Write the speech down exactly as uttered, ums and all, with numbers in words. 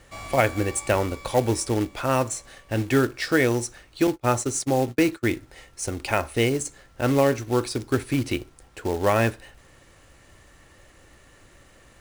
Five minutes down the cobblestone paths and dirt trails, you'll pass a small bakery, some cafes, and large works of graffiti to arrive